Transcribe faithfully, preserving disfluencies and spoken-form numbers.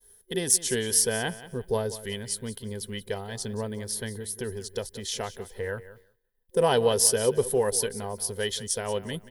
"It is true, sir," replies Venus, winking his weak eyes and running his fingers through his dusty shock of hair, "that I was so before a certain observation soured me.